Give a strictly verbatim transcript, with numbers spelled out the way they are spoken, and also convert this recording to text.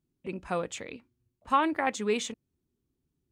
poetry. Upon graduation,